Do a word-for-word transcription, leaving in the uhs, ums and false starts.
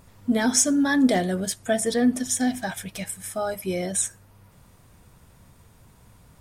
Nelson Mandela was President of South Africa for five years.